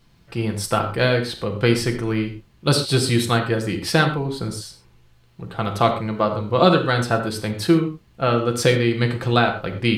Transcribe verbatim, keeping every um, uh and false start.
in StockX, but basically, let's just use Nike as the example since we're kind of talking about them. But other brands have this thing too. Uh, let's say they make a collab like these.